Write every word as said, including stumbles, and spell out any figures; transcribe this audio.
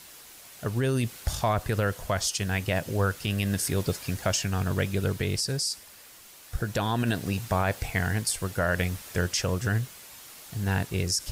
a really popular question I get working in the field of concussion on a regular basis, predominantly by parents regarding their children, and that is,